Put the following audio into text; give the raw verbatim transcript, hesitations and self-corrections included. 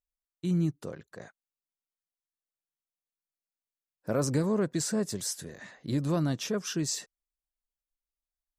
И не только. Разговор о писательстве, едва начавшись,